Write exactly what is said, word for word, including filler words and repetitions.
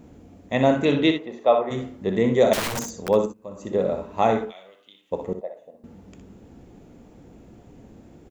And until this discovery, the danger islands was considered a high priority for protection.